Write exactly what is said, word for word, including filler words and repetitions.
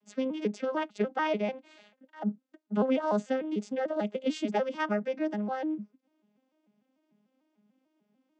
we needed to elect Joe Biden. Um, but we also need to know that like the issues that we have are bigger than one.